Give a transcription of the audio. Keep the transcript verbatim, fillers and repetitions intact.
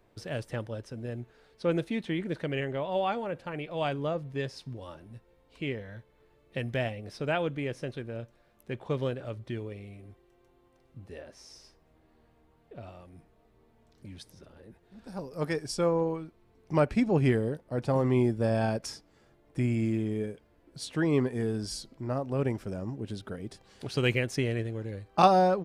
as templates. And then, so in the future, you can just come in here and go, oh, I want a tiny, oh, I love this one here, and bang. So that would be essentially the, the equivalent of doing this. Um, use design. What the hell? Okay, so my people here are telling me that the stream is not loading for them, which is great. So they can't see anything we're doing. Uh,